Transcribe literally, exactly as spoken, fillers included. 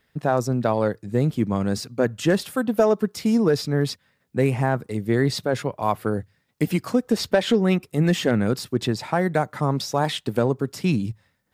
one thousand dollars thank you bonus, but just for Developer Tea listeners, they have a very special offer. If you click the special link in the show notes, which is hired dot com slash developer tea,